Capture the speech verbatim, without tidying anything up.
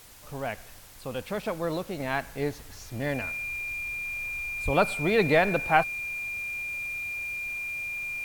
Correct. So the church that we're looking at is Smyrna. So let's read again the passage.